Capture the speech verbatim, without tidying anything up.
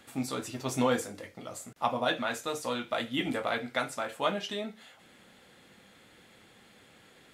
und soll sich etwas Neues entdecken lassen. Aber Waldmeister soll bei jedem der beiden ganz weit vorne stehen.